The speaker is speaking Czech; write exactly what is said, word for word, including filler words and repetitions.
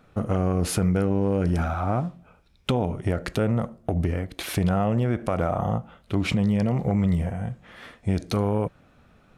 jsem byl já. To, jak ten objekt finálně vypadá, to už není jenom o mně. Je to